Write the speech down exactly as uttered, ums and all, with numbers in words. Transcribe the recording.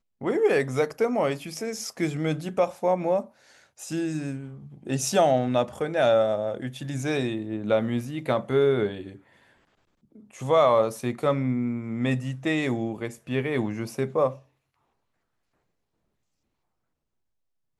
Oui, oui, exactement. Et tu sais, ce que je me dis parfois, moi, si, et si on apprenait à utiliser la musique un peu, et, tu vois, c'est comme méditer ou respirer ou je sais pas.